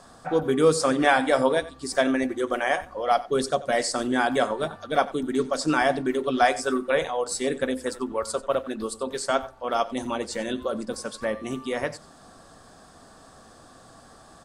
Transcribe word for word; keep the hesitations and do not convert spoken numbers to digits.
आपको वीडियो समझ में आ गया होगा कि किस कारण मैंने वीडियो बनाया और आपको इसका प्राइस समझ में आ गया होगा। अगर आपको वीडियो पसंद आया तो वीडियो को लाइक जरूर करें और शेयर करें फेसबुक व्हाट्सएप पर अपने दोस्तों के साथ। और आपने हमारे चैनल को अभी तक सब्सक्राइब नहीं किया है